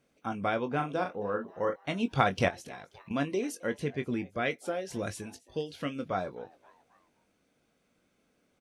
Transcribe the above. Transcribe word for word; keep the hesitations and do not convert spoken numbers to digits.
on Bible Gum dot org or any podcast app. Mondays are typically bite-sized lessons pulled from the Bible.